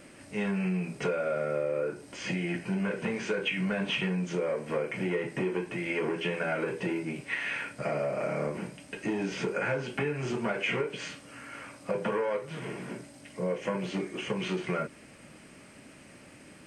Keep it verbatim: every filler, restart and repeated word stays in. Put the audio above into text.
in the see, things that you mentioned of uh, creativity, originality, uh, is has been my trips abroad uh, from from Switzerland.